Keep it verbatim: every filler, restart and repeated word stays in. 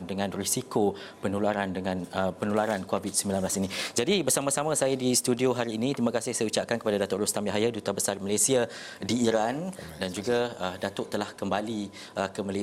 dengan risiko penularan dengan uh, penularan COVID sembilan belas ini. Jadi bersama-sama saya di studio hari ini, terima kasih saya ucapkan kepada Datuk Rustam Yahya, Duta Besar Malaysia di Iran, dan juga uh, Datuk telah kembali uh, ke Malaysia